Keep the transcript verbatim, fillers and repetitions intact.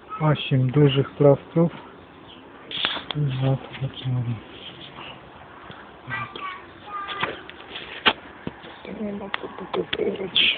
osiem dużych plastrów i dwa takie małe. Nie ma co pokazywać.